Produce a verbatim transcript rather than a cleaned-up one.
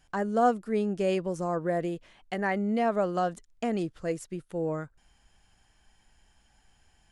I love Green Gables already, and I never loved any place before.